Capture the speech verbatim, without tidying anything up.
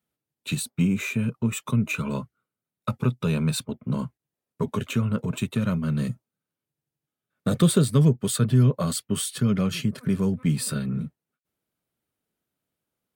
či spíše už skončilo a proto je mi smutno. Pokrčil neurčitě rameny. Na to se znovu posadil a spustil další tklivou píseň.